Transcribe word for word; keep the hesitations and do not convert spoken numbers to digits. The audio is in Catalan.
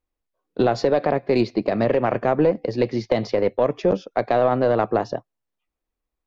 La seva característica més remarcable és l'existència de porxos a cada banda de la plaça.